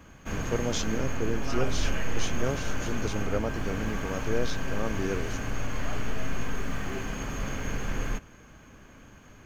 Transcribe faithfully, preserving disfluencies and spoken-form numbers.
Informazioa, koherentziaz, presiñoz, zuzentasun gramatikal miniko bateaz, eman bidero duzu.